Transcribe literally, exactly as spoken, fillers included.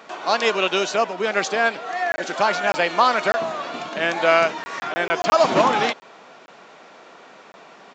unable to do so, but we understand Mister Tyson has a monitor and, uh, and a telephone, and he